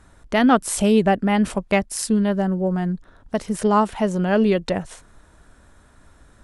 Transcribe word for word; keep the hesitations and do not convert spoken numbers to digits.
Dare not say that man forgets sooner than woman, that his love has an earlier death.